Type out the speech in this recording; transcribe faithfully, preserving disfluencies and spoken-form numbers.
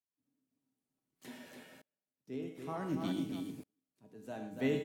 Dale Carnegie hat in seinem Welt